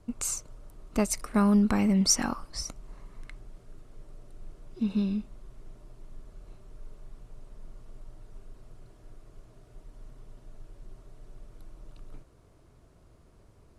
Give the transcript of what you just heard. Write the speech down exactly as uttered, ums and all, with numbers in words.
plants that's grown by themselves. Mm-hmm.